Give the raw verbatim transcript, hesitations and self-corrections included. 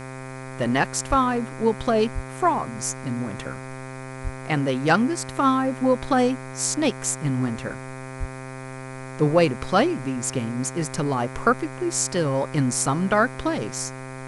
The next five will play frogs in winter. And the youngest five will play snakes in winter. The way to play these games is to lie perfectly still in some dark place